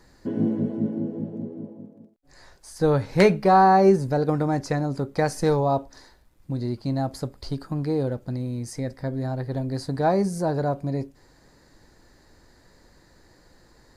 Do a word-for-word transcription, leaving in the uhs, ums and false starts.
So hey guys, welcome to my channel. तो कैसे हो आप? मुझे यकीन है आप सब ठीक होंगे और अपनी सेहत का भी ध्यान रखे रहेंगे। सो गाइस, अगर आप मेरे